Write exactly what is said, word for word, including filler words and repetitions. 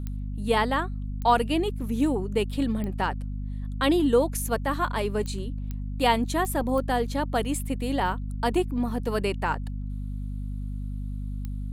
याला organic view देखील म्हणतात आणि लोक स्वतःऐवजी त्यांच्या सभोवतालच्या परिस्थितीला अधिक महत्त्व देतात.